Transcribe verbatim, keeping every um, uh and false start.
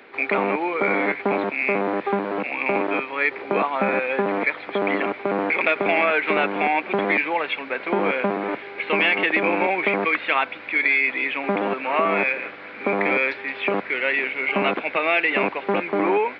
Mon Carnot, euh, je pense qu'on on devrait pouvoir euh, tout faire sous speed. J'en apprends, euh, j'en apprends un peu tous les jours là sur le bateau. Euh, je sens bien qu'il y a des moments où je suis pas aussi rapide que les, les gens autour de moi. Euh, donc euh, c'est sûr que là j'en apprends pas mal et il y a encore plein de boulot.